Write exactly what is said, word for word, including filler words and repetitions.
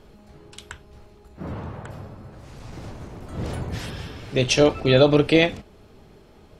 De hecho, cuidado porque